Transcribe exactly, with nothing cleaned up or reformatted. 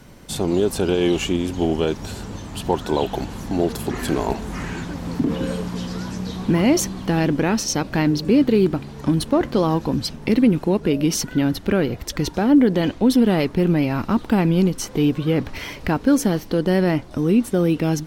Esam iecerējuši izbūvēt sporta laukumu multifunkcionālu. Mēs, tā ir Brasas apkaimes biedrība, un sporta laukums ir viņu kopīgi izsapņots projekts, kas pērnruden uzvarēja pirmajā apkaimju iniciatīvu, jeb, kā pilsēta to dēvē, līdzdalīgās